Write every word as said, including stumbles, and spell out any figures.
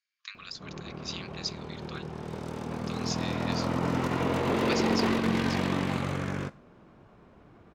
tengo la suerte de que siempre ha sido virtual. Entonces, pues eso.